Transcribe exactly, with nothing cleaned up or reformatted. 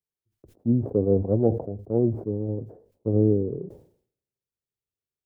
Ils seraient vraiment contents, ils seraient, seraient, euh,